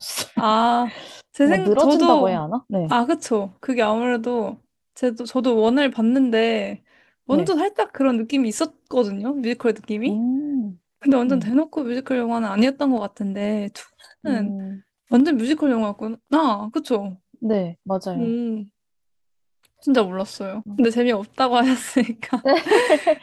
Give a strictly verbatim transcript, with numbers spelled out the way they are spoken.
아, 제 뭐 생, 늘어진다고 저도, 해야 하나? 네. 아, 그쵸. 그게 아무래도, 저도, 저도 원을 봤는데, 네. 원도 살짝 그런 느낌이 있었거든요. 뮤지컬 느낌이. 음, 근데 완전 네. 대놓고 뮤지컬 영화는 아니었던 것 같은데, 투는 음, 완전 뮤지컬 영화였구나. 그쵸? 네, 맞아요. 음, 진짜 몰랐어요. 음. 근데 재미없다고 하셨으니까.